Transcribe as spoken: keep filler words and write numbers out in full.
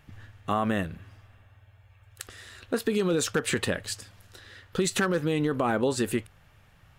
Amen. Let's begin with a scripture text. Please turn with me in your Bibles, if you